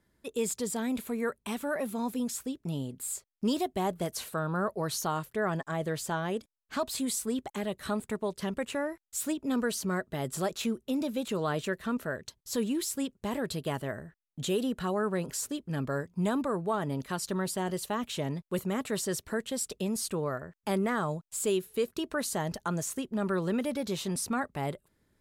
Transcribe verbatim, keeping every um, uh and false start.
is designed for your ever-evolving sleep needs. Need a bed that's firmer or softer on either side? Helps you sleep at a comfortable temperature? Sleep Number Smart Beds let you individualize your comfort, so you sleep better together. J D Power ranks Sleep Number number one in customer satisfaction with mattresses purchased in-store. And now, save fifty percent on the Sleep Number Limited Edition Smart Bed.